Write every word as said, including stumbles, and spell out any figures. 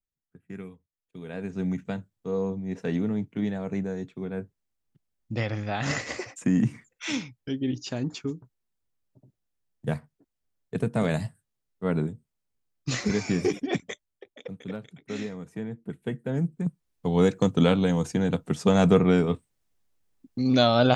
Prefiero chocolate, soy muy fan. Todo mi desayuno incluye una barrita de chocolate. ¿De verdad? Sí, ¿No querés chancho? ya. Esta está buena. Acuérdate. ¿Qué prefieres? ¿Controlar tus propias emociones perfectamente o poder controlar las emociones de las personas a tu alrededor? No, la